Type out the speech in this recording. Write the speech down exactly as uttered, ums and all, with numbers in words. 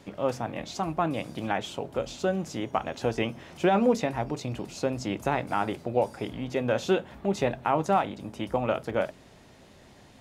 二零二三年上半年迎来首个升级版的车型，虽然目前还不清楚升级在哪里，不过可以预见的是，目前 Alza 已经提供了这个